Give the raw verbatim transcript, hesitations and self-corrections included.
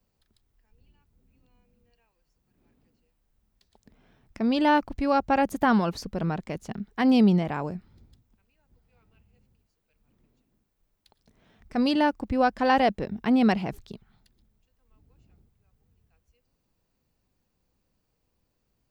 Kamila kupiła paracetamol w supermarkecie, a nie minerały. Kamila kupiła kalarepy, a nie marchewki.